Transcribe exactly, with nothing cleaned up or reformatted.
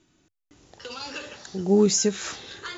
гусев